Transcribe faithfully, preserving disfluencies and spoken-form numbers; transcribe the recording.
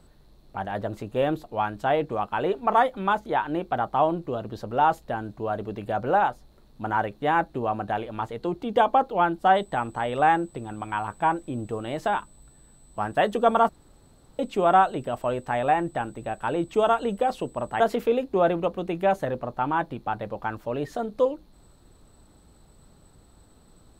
Pada ajang SEA Games, Wancai dua kali meraih emas, yakni pada tahun dua ribu sebelas dan dua ribu tiga belas. Menariknya, dua medali emas itu didapat Wancai dan Thailand dengan mengalahkan Indonesia. Wancai juga meraih juara Liga Voli Thailand dan tiga kali juara Liga Super Thailand. Civilik dua ribu dua puluh tiga seri pertama di Padepokan Voli Sentul